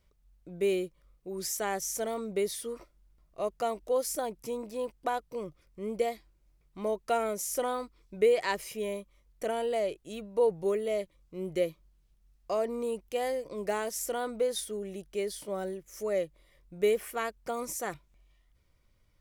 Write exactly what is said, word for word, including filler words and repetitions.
be usa sram besu okan kosan kinjin kpakun nde mokan sram be afin tranle ibobolẹ nde onike nga sram besu like sual fue be fa cancer